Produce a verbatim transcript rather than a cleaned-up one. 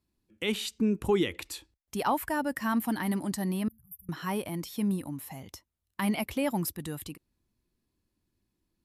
echten Projekt. Die Aufgabe kam von einem Unternehmen im High-End-Chemieumfeld. Ein erklärungsbedürftiges